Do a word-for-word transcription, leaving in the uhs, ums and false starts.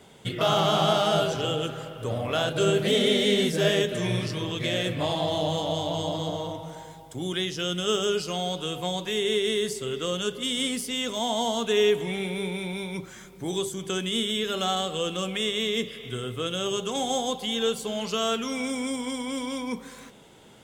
Dont la devise est toujours gaiement. Tous les jeunes gens de Vendée se donnent ici rendez-vous pour soutenir la renommée de veneurs dont ils sont jaloux.